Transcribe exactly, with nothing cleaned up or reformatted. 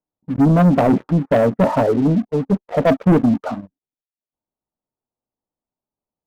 wie man beispielsweise heilen oder therapieren kann.